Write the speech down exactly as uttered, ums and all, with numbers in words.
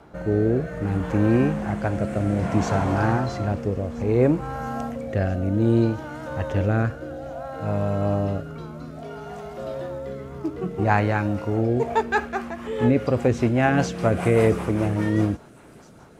Aku nanti akan ketemu di sana silaturahim, dan ini adalah uh, yayangku. Ini profesinya sebagai penyanyi.